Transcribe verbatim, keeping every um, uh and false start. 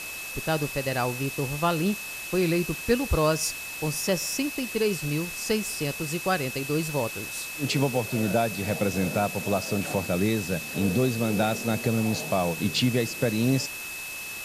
O deputado federal Vitor Valim foi eleito pelo P R O S com sessenta e três mil seiscentos e quarenta e dois votos. Eu tive a oportunidade de representar a população de Fortaleza em dois mandatos na Câmara Municipal e tive a experiência